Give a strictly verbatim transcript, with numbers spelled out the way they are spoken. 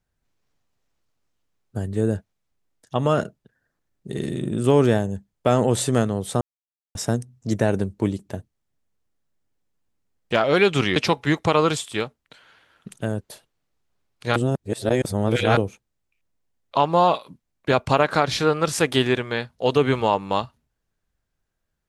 Bence de. Ama e, zor yani. Ben Osimhen olsam sen giderdim bu ligden. Ya öyle duruyor. Çok büyük paralar istiyor. Evet. O Yani zaman geçer öyle. zor. Ama ya para karşılanırsa gelir mi? O da bir muamma.